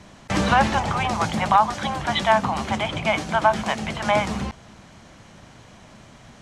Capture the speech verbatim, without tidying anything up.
zwölf und Greenwood, wir brauchen dringend Verstärkung. Verdächtiger ist bewaffnet. Bitte melden.